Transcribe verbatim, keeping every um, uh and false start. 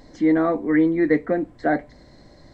you know, renew the contract